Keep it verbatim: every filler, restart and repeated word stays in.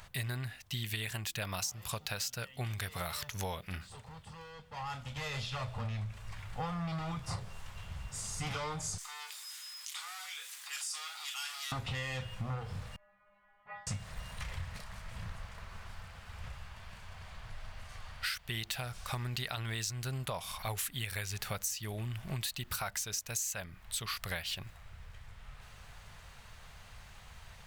KollegInnen, die während der Massenproteste umgebracht wurden. Später kommen die Anwesenden doch auf ihre Situation und die Praxis des S E M zu sprechen.